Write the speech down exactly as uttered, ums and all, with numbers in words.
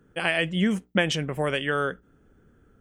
I, you've mentioned before that you're